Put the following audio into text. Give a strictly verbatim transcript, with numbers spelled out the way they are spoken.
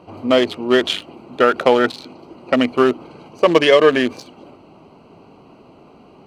Nice, rich, dark colors coming through. Some of the outer leaves